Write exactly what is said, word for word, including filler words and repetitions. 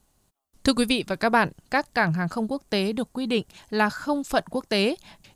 Thưa quý vị và các bạn, các cảng hàng không quốc tế được quy định là không phận quốc tế.